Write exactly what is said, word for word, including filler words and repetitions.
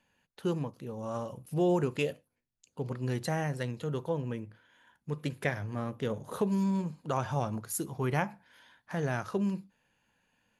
thương một kiểu ờ, vô điều kiện của một người cha dành cho đứa con của mình, một tình cảm mà kiểu không đòi hỏi một cái sự hồi đáp, hay là không